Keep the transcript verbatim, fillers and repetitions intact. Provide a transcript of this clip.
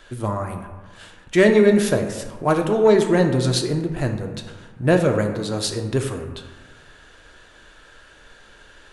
Divine. Genuine faith, while it always renders us independent, never renders us indifferent.